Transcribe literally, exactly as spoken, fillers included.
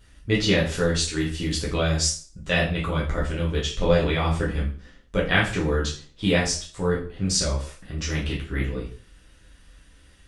Mitya at first refused the glass that Nikolai Parfenovitch politely offered him, but afterwards he asked for it himself and drank it greedily.